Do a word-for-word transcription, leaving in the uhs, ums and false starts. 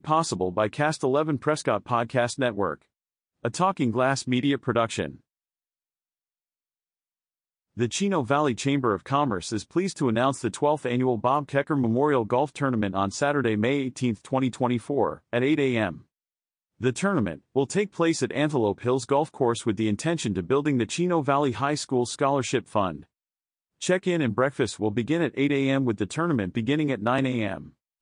possible by Cast eleven Prescott Podcast Network, a Talking Glass media production. The Chino Valley Chamber of Commerce is pleased to announce the twelfth Annual Bob Kecker Memorial Golf Tournament on Saturday, May eighteenth, twenty twenty-four, at eight a m The tournament will take place at Antelope Hills Golf Course with the intention to building the Chino Valley High School Scholarship Fund. Check-in and breakfast will begin at eight a m with the tournament beginning at nine a m